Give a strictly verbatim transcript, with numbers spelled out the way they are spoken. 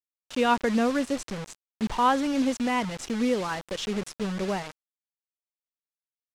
She offered no resistance, and pausing in his madness he realized that she had swooned away.